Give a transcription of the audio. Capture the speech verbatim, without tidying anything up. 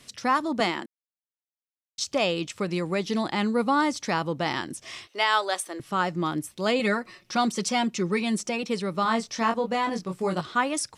travel ban. Stage for the original and revised travel bans. Now, less than five months later, Trump's attempt to reinstate his revised travel ban is before the highest